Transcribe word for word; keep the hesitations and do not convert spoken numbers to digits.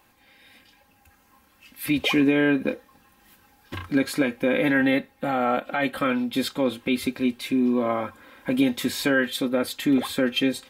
feature there that looks like the internet uh, icon just goes basically to uh, again to search, so that's two searches.